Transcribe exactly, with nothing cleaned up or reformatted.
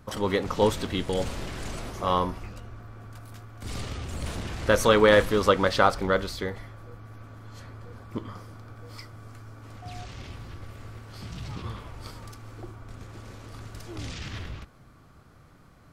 comfortable getting close to people. Um, that's the only way I feels like my shots can register.